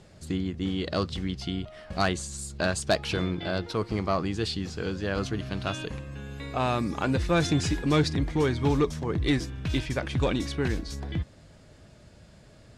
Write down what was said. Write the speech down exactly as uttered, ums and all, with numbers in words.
the the L G B T I uh, spectrum uh, talking about these issues. So it was, yeah, it was really fantastic. Um, and the first thing most employers will look for is if you've actually got any experience.